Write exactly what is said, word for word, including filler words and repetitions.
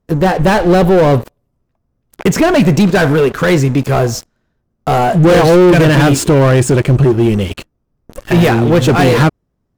that that level of it's gonna make the deep dive really crazy because uh, we're all gonna, gonna have stories that are completely unique. Yeah, which I have